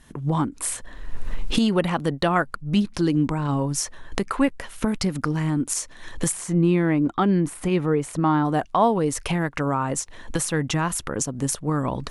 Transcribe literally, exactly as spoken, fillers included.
Once he would have the dark, beetling brows, the quick, furtive glance, the sneering, unsavory smile that always characterized the Sir Jaspers of this world.